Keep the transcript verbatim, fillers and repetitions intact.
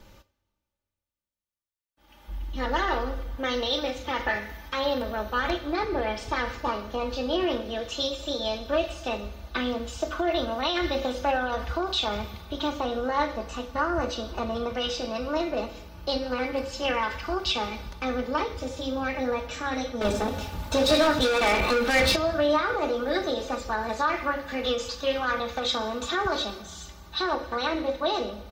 Hello, my name is Pepper. I am a robotic member of Southbank Engineering U T C in Brixton. I am supporting Lambeth as Borough of Culture because I love the technology and innovation in Lambeth. In Lambeth's Year of Culture, I would like to see more electronic music, digital theater, and virtual reality movies as well as artwork produced through artificial intelligence. Help Lambeth win!